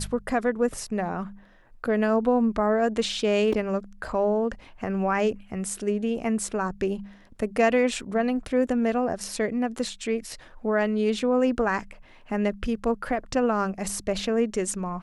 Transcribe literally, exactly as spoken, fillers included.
were covered with snow. Grenoble borrowed the shade and looked cold and white and sleety and sloppy. The gutters running through the middle of certain of the streets were unusually black, and the people crept along especially dismal.